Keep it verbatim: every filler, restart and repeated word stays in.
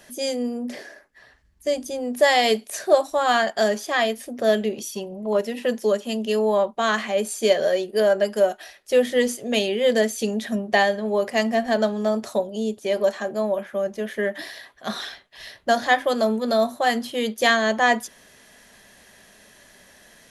近最近在策划呃下一次的旅行，我就是昨天给我爸还写了一个那个就是每日的行程单，我看看他能不能同意。结果他跟我说就是啊，那他说能不能换去加拿大